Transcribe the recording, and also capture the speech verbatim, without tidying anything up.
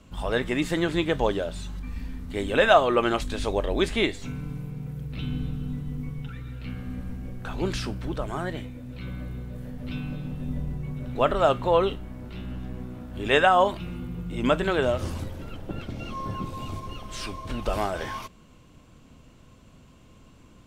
Joder, qué diseños ni qué pollas. Que yo le he dado lo menos tres o cuatro whiskies. Cago en su puta madre. Cuatro de alcohol. Y le he dado. Y me ha tenido que dar. Su puta madre.